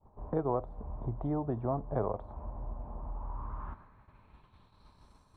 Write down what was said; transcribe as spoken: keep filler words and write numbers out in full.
Edwards y tío de Joan Edwards.